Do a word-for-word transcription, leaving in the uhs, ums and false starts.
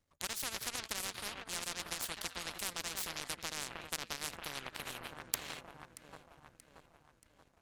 Por eso dejaron el trabajo y ahora venden su equipo de cámara y sonido para, para pagar todo lo que viene.